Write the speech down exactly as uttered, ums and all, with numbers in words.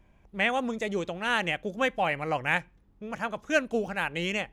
แม้ว่ามึงจะอยู่ตรงหน้าเนี่ยกูก็ไม่ปล่อยมันหรอกนะมึงมาทำกับเพื่อนกูขนาดนี้เนี่ย